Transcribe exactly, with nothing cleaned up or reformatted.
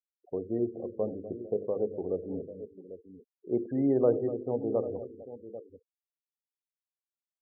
projet afin de se préparer pour l'avenir. Et puis la gestion de l'argent.